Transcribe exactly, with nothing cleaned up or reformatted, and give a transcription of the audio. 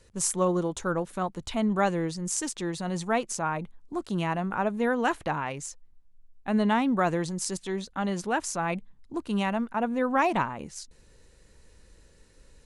The Slow Little Turtle felt the ten brothers and sisters on his right side looking at him out of their left eyes, and the nine brothers and sisters on his left side looking at him out of their right eyes.